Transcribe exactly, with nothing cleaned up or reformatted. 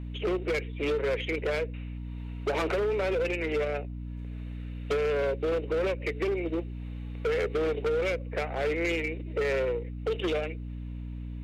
soo gaarsiiyo raashinkaas waxaan kaloo mahad celinayaa dowlad goboleedka galmudug dowlad goboleedka aymiin Puntland